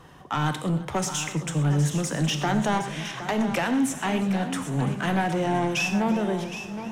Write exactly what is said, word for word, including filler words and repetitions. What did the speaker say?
Art und Poststrukturalismus entstand da ein ganz eigener Ton, einer, der schnodderig